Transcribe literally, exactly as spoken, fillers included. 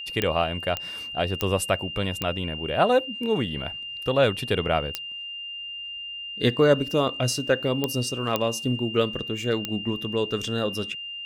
do há emka a že to zas tak úplně snadný nebude, ale uvidíme. Tohle je určitě dobrá věc. Jako já bych to asi tak moc nesrovnával s tím Googlem, protože u Google to bylo otevřené od začátku.